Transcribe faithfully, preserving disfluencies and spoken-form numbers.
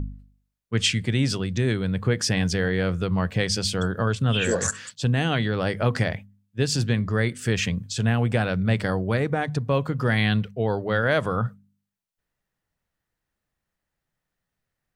which you could easily do in the quicksands area of the Marquesas or, or another sure. area. So now you're like, okay, this has been great fishing. So now we got to make our way back to Boca Grande or wherever.